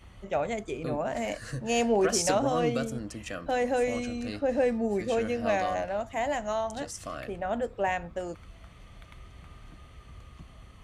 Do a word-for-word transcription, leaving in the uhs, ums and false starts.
chỗ nhà chị nữa. Nghe mùi thì nó hơi hơi hơi hơi hơi mùi thôi nhưng mà nó khá là ngon á. Thì nó được làm từ